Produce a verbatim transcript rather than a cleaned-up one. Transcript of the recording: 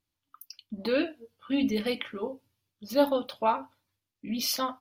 deux rue des Reclos, zéro trois, huit cents